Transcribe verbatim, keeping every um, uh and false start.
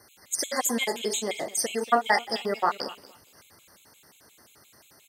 still has some vegetation in it, so you want that in your bottle.